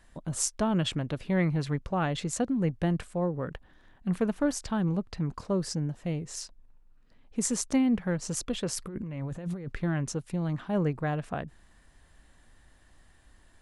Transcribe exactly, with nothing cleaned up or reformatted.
astonishment of hearing his reply, she suddenly bent forward, and for the first time looked him close in the face. He sustained her suspicious scrutiny with every appearance of feeling highly gratified.